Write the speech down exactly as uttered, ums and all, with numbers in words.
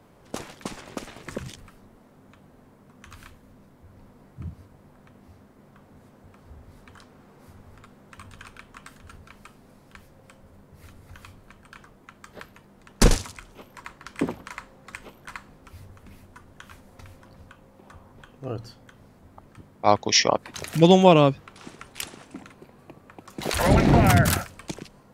Evet. A koşuyor abi. Balon var abi.